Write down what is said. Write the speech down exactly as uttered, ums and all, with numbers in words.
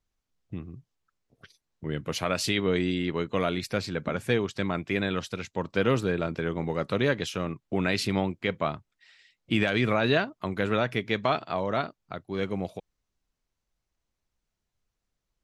Ujú. Muy bien, pues ahora sí voy, voy con la lista, si le parece. Usted mantiene los tres porteros de la anterior convocatoria, que son Unai Simón, Kepa y David Raya, aunque es verdad que Kepa ahora acude como jugador